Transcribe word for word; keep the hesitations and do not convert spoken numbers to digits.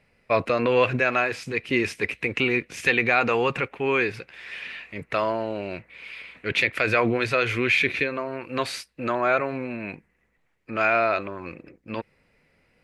Faltando ordenar isso daqui, isso daqui tem que li- ser ligado a outra coisa. Então, eu tinha que fazer alguns ajustes que não, não, s- não eram, não, é- não,